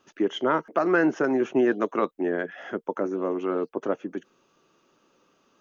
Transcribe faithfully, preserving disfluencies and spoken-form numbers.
wpieczna. Pan Mencen już niejednokrotnie pokazywał, że potrafi być